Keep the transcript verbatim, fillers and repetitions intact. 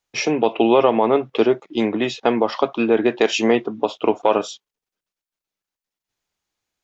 өчен Батулла романын төрек, инглиз һәм башка телләргә тәрҗемә итеп бастыру фарыз.